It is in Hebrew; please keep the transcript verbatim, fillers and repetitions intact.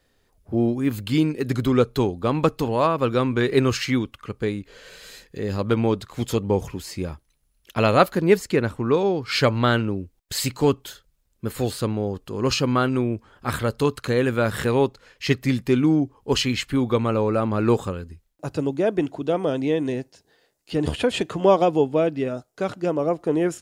הוא הפגין את גדולתו, גם בתורה, אבל גם באנושיות, כלפי אה, הרבה מאוד קבוצות באוכלוסייה. על הרב קניבסקי אנחנו לא שמענו פסיקות מפורסמות, או לא שמענו החלטות כאלה ואחרות שטלטלו או שהשפיעו גם על העולם הלא חרדי. אתה נוגע בנקודה מעניינת, כי אני חושב שכמו הרב עובדיה, כך גם הרב קניבסקי